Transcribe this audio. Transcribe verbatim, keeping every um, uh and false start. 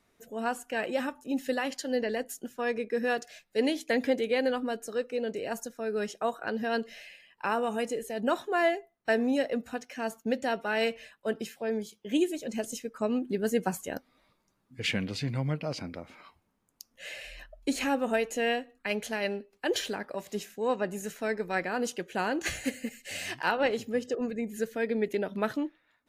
Prohaska, ihr habt ihn vielleicht schon in der letzten Folge gehört. Wenn nicht, dann könnt ihr gerne nochmal zurückgehen und die erste Folge euch auch anhören. Aber heute ist er nochmal bei mir im Podcast mit dabei und ich freue mich riesig und herzlich willkommen, lieber Sebastian. Schön, dass ich nochmal da sein darf. Ich habe heute einen kleinen Anschlag auf dich vor, weil diese Folge war gar nicht geplant. Aber ich möchte unbedingt diese Folge mit dir noch machen.